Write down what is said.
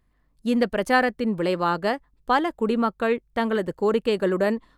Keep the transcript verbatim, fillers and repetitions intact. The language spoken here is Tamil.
இந்த பிரச்சாரத்தின் விளைவாக, பல குடிமக்கள் தங்களது கோரிக்கைகளுடன்